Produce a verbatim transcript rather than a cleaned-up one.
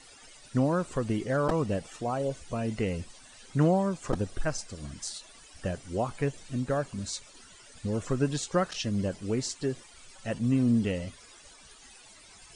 nor for the arrow that flieth by day, nor for the pestilence that walketh in darkness, nor for the destruction that wasteth at noonday.